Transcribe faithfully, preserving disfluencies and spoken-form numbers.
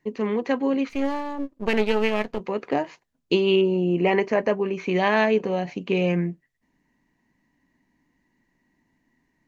he hecho mucha publicidad. Bueno, yo veo harto podcast y le han hecho harta publicidad y todo, así que